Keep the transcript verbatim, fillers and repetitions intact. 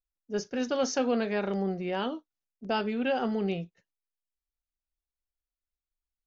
Després de la Segona Guerra Mundial va viure a Munic.